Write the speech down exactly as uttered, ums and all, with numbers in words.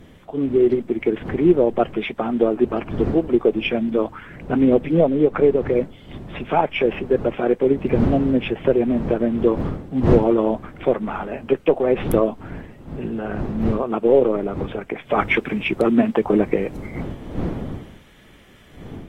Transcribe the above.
alcuni dei libri che scrivo partecipando al dibattito pubblico, dicendo la mia opinione. Io credo che si faccia e si debba fare politica non necessariamente avendo un ruolo formale. Detto questo, il mio lavoro è la cosa che faccio principalmente, quella che